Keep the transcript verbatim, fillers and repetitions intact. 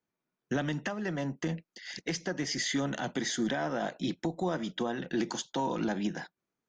Lamentablemente, esta decisión apresurada y poco habitual le costó la vida.